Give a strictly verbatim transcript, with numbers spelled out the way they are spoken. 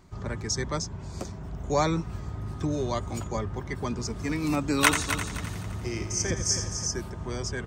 para que sepas cuál tubo va con cuál, porque cuando se tienen más de dos eh, sets se te puede hacer